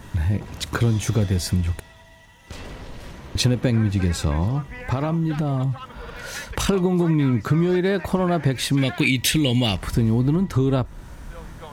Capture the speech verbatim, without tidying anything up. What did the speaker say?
네, 그런 주가 됐으면 좋겠다. 진의 백뮤직에서 바랍니다. 팔공공님 금요일에 코로나 백신 맞고 이틀 너무 아프더니 오늘은 덜 아프